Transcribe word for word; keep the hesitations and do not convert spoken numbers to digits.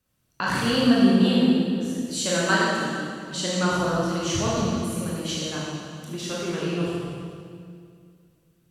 הכי מדהימים שלמדתי בשנים האחרונות זה לשפוט עם סימני שאלה. לשפוט עם אילו.